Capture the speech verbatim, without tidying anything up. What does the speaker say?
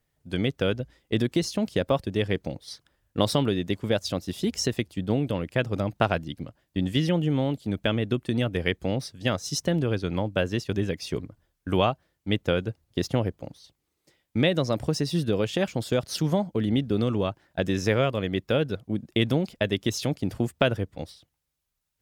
de méthodes et de questions qui apportent des réponses. L'ensemble des découvertes scientifiques s'effectue donc dans le cadre d'un paradigme, d'une vision du monde qui nous permet d'obtenir des réponses via un système de raisonnement basé sur des axiomes. Loi, méthode, question-réponse. Mais dans un processus de recherche, on se heurte souvent aux limites de nos lois, à des erreurs dans les méthodes et donc à des questions qui ne trouvent pas de réponse.